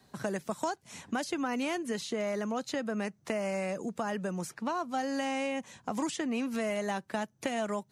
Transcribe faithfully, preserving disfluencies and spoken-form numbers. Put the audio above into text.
אך לפחות מה שמעניין זה שלמרות שבאמת הוא פעל במוסקבה, אבל עברו שנים ולהקת רוק